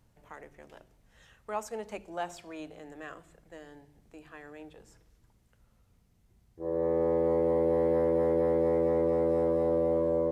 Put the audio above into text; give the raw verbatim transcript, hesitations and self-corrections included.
part of your lip. We're also going to take less reed in the mouth than the higher ranges.